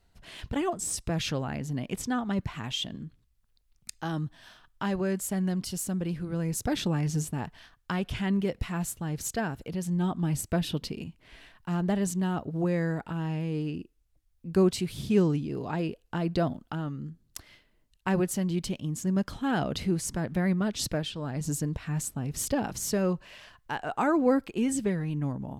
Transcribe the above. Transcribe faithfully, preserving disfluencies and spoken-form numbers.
but I don't specialize in it. It's not my passion. Um, I would send them to somebody who really specializes that. I can get past life stuff. It is not my specialty. Um, that is not where I go to heal you. I, I don't. Um, I would send you to Ainsley MacLeod, who spe- very much specializes in past life stuff. So uh, our work is very normal.